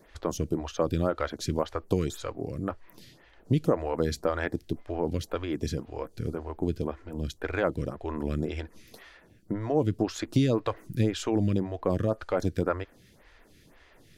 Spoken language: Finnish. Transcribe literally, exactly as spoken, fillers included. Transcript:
Tuon sopimus saatiin aikaiseksi vasta toissa vuonna. Mikromuoveista on ehditty puhua vasta viitisen vuotta, joten voi kuvitella, milloin sitten reagoidaan kunnolla niihin. Muovipussikielto ei Schulmanin mukaan ratkaisi tätä.